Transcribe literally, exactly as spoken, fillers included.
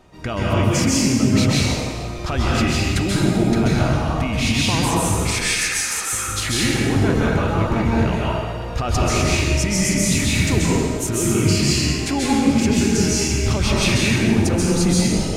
敢为亲能手，探寻中国共产党第十八次核实，全国代表大会代表，他就是坚信群众责任是终一生的己，他是全国交通系统